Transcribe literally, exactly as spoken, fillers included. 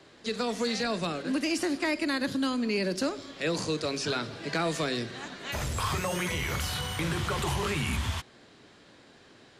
Je het wel voor jezelf houden? We moeten eerst even kijken naar de genomineerden, toch? Heel goed, Angela. Ik hou van je. Genomineerd in de categorie